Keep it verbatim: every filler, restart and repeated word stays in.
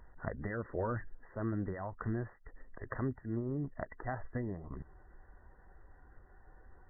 I therefore summoned the alchemist to come to me at Castellane.